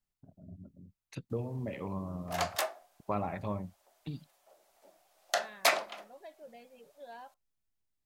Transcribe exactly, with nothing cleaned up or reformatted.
Thích đố mẹo uh, qua lại thôi. À, đố cái chủ đề gì cũng được.